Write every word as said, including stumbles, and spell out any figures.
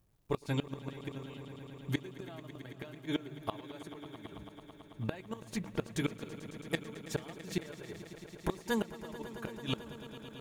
പ്രശ്നങ്ങൾ മെക്കാനിക്കുകൾ അവകാശപ്പെടുമെങ്കിലും ഡയഗ്നോസ്റ്റിക് ടെസ്റ്റുകൾ ചാർജ് ചെയ്യാതെ പ്രശ്നം കണ്ടെത്താൻ കഴിഞ്ഞില്ല.